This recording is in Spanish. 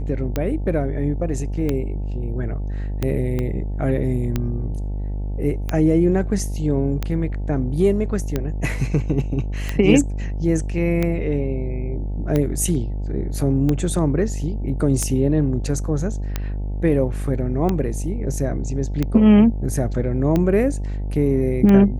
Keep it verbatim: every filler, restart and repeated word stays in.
interrumpa ahí, pero a, a mí me parece que, que, bueno, eh, a- em, eh, ahí hay una cuestión que me, también me cuestiona, y es, Sí, y es que, eh, eh, sí, eh, son muchos hombres, sí, y coinciden en muchas cosas, pero fueron hombres, ¿sí? O sea, ¿sí me explico? mm, O sea, fueron hombres que mm, tam-